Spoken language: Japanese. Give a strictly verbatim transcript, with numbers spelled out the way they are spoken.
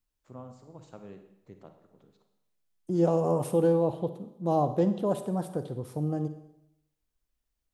フランス語が喋れてたってことですか？いやー、それはほと、まあ、勉強はしてましたけど、そんなに